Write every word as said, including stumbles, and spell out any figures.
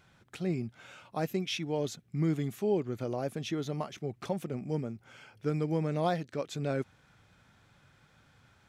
clean. I think she was moving forward with her life, and she was a much more confident woman than the woman I had got to know.